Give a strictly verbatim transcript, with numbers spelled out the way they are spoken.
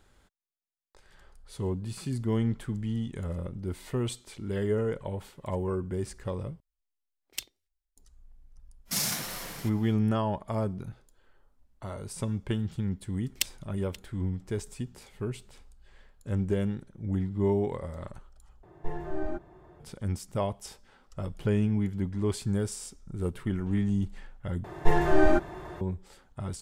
So this is going to be uh, the first layer of our base color. We will now add uh, some painting to it. I have to test it first, and then we'll go uh, and start uh, playing with the glossiness that will really uh, uh,